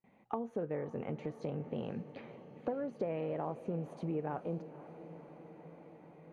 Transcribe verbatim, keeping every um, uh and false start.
Also, there's an interesting theme. Thursday, it all seems to be about int